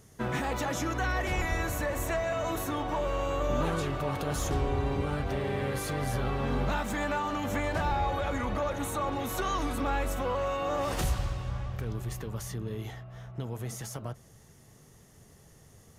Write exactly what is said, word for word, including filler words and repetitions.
É te ajudaria ser seu suporte. Não importa a sua decisão. Afinal, no final, eu e o Gold somos os mais fortes. Pelo visto eu vacilei, não vou vencer essa batalha.